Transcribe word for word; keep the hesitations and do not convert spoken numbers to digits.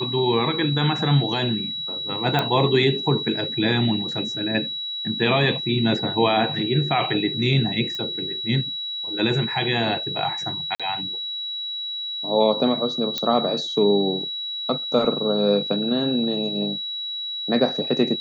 برضو الراجل ده مثلا مغني، ف- فبدأ برضو يدخل في الافلام والمسلسلات. انت ايه رأيك فيه مثلا؟ هو ينفع في الاتنين؟ هيكسب في الاتنين ولا لازم حاجة تبقى احسن من حاجة عنده؟ هو تامر حسني بصراحة بحسه أكتر آه، فنان آه، نجح في حتة